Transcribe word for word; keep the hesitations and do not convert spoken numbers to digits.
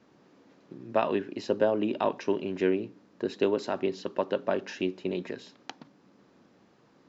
but with Isabelle Li out through injury the stalwarts are being supported by three teenagers